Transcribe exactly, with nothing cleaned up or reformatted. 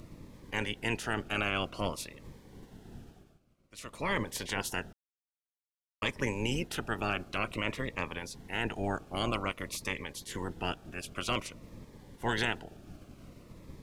and the interim N I L policy. This requirement suggests that likely need to provide documentary evidence and or on-the-record statements to rebut this presumption. For example,